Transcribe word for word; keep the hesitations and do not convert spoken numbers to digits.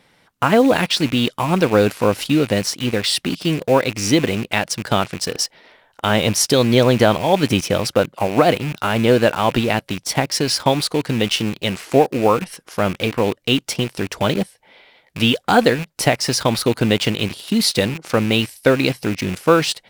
I will actually be on the road for a few events, either speaking or exhibiting at some conferences. I am still nailing down all the details, but already I know that I'll be at the Texas Homeschool Convention in Fort Worth from April eighteenth through twentieth, the other Texas Homeschool Convention in Houston from May thirtieth through June first,